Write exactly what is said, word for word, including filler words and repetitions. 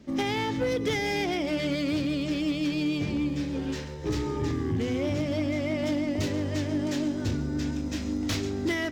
every day. There,